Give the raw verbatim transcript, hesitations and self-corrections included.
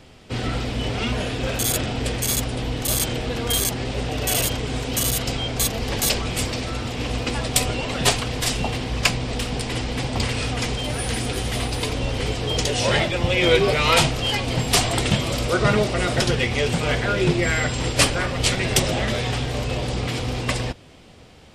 Or you can leave it, John. We're going to open up everything. Is uh, Harry, uh, is that what's going to go there?